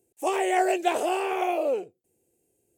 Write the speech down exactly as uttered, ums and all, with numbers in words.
Fire in the hole!